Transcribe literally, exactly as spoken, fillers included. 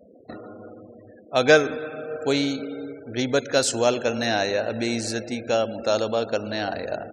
अगर कोई गीबत का सवाल करने आया, बेइज्जती का मुतालबा करने आया,